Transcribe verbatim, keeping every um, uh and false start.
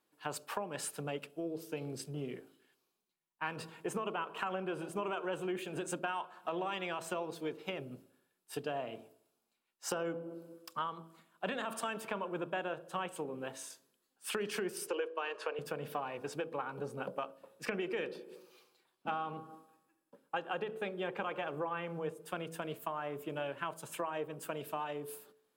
has promised to make all things new. And it's not about calendars, it's not about resolutions, it's about aligning ourselves with him today. So um, I didn't have time to come up with a better title than this. Three Truths to Live By in twenty twenty-five. It's a bit bland, isn't it? But it's going to be good. Um, I, I did think, you know, could I get a rhyme with twenty twenty-five, you know, how to thrive in twenty-five?